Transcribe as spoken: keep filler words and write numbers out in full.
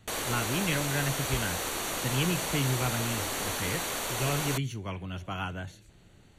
L'avi n'era un gran aficionat. Tenia amics que hi jugaven i, de fet, jo hi he vist jugar algunes vegades.